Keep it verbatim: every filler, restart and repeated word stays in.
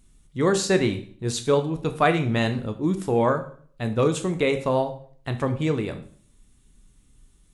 Your city is filled with the fighting men of Uthor, and those from Gathol, and from Helium.